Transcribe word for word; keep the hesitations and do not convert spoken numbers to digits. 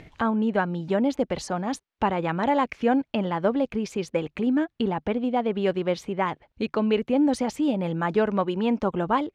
ha unido a millones de personas para llamar a la acción en la doble crisis del clima y la pérdida de biodiversidad, y convirtiéndose así en el mayor movimiento global